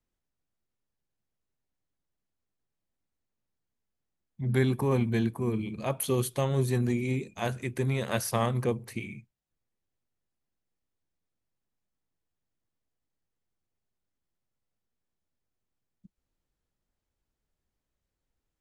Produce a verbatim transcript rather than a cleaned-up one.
बिल्कुल बिल्कुल, अब सोचता हूँ जिंदगी आ- इतनी आसान कब थी।